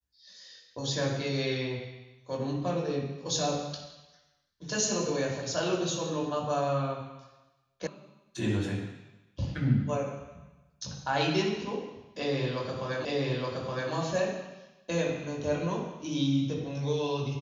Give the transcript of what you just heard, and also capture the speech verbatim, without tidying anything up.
O sea que con un par de... O sea, ya sé lo que voy a hacer. ¿Sabes lo que son los mapas? Sí, lo sé. Bueno, ahí dentro eh, lo, que podemos, eh, lo que podemos hacer es meternos y te pongo